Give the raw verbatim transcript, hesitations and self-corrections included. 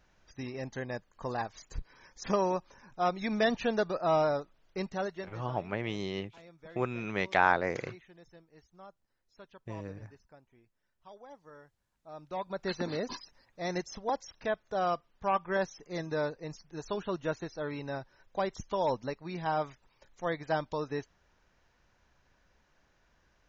the internet collapsed. So um, you mentioned the uh, intelligent เพราะผม design. ไม่มี I am very หุ้นอเมริ skeptical กา that เลย creationism is not such a เอ problem อ in this country. However, um, dogmatism is, and it's what's kept uh, progress in the in s- the social justice arena quite stalled. Like we have, for example, this